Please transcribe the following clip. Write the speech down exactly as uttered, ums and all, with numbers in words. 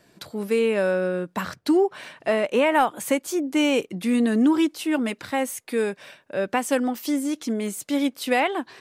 trouvée euh, partout. Euh, et alors, cette idée d'une nourriture, mais presque euh, pas seulement physique, mais spirituelle,